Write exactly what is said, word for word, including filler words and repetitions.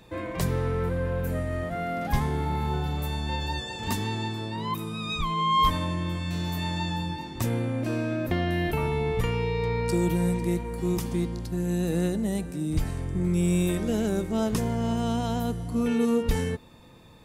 තුරඟෙකු පිට නැගී නීල වලාකුළු